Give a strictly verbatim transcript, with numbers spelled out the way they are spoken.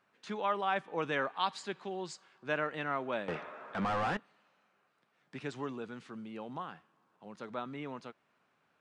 to our life, or they're obstacles that are in our way. Am I right? Because we're living for me, oh my. I want to talk about me. I want to talk